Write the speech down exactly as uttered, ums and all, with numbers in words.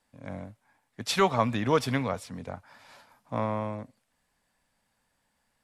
예, 치료 가운데 이루어지는 것 같습니다. 어,